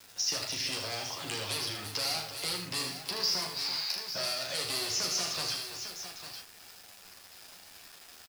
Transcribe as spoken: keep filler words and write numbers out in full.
certifieront le résultat et des deux cents euh, et des cinq cent trente-huit.